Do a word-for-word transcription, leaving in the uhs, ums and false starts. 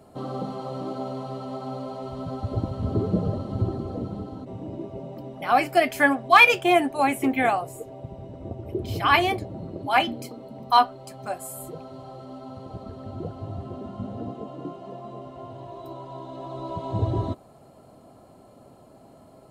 Now he's going to turn white again, boys and girls. A giant white octopus.